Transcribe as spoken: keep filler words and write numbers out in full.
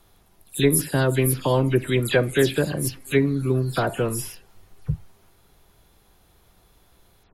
Links have been found between temperature and spring bloom patterns.